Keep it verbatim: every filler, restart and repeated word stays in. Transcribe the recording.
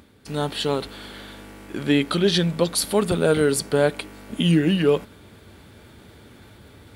Snapshot the collision box for the letters back. Yeah, yeah.